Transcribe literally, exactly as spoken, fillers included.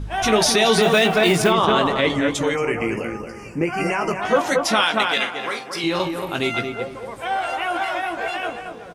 National sales event is on at your Toyota dealer, making now the perfect time to get a great deal on a